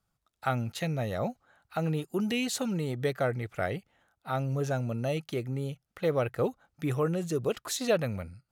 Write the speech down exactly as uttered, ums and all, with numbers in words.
आं चेन्नाईआव आंनि उन्दै समनि बेकारनिफ्राय आं मोजां मोन्नाय केकनि फ्लेबारखौ बिहरनो जोबोद खुसि जादोंमोन।